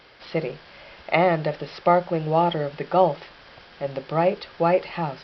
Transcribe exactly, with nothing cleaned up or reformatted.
city, and of the sparkling water of the gulf, and the bright white house